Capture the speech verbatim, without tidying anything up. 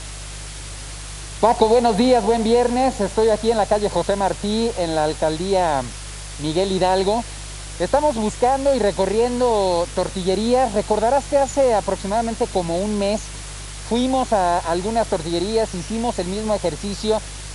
Paco, buenos días, buen viernes. Estoy aquí en la calle José Martí, en la alcaldía Miguel Hidalgo. Estamos buscando y recorriendo tortillerías. Recordarás que hace aproximadamente como un mes fuimos a algunas tortillerías, hicimos el mismo ejercicio